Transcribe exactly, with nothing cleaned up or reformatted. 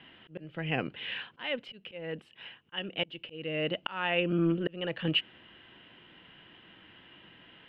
been for him. I have two kids. I'm educated. I'm living in a country